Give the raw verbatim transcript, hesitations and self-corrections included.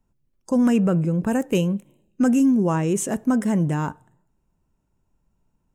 Kung may bagyong parating, maging wise at maghanda.